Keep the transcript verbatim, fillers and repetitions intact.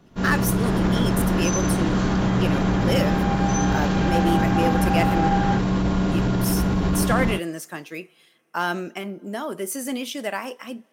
absolutely needs to be able to, you know, live, uh, maybe even be able to get him you know, started in this country. Um, and no, this is an issue that I, I